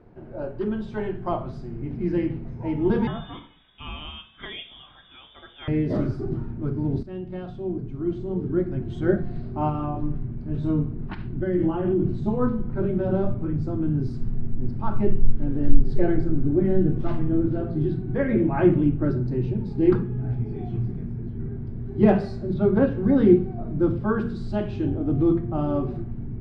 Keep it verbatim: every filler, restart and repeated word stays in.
uh, demonstrated prophecy. He's a, a living... He's with the little sandcastle with Jerusalem, the brick, thank you, sir. Um, and so very lively with the sword, cutting that up, putting some in his, in his pocket, and then scattering some to the wind and chopping others up. So just very lively presentations. David? Yes, and so that's really the first section of the book of